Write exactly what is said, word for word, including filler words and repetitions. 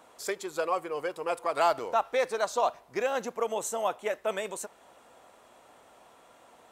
cento e dezenove reais e noventa centavos o metro quadrado. Tapetes, olha só, grande promoção aqui é também você...